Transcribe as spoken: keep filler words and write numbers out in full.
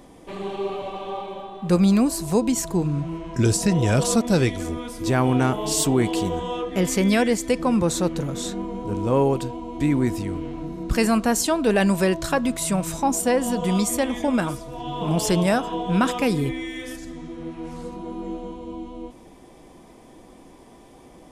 Dominus vobiscum. Le Seigneur soit avec vous. Diauna suekin. El Señor esté con vosotros. The Lord be with you. Présentation de la nouvelle traduction française du Missel romain. Monseigneur Marcaillé.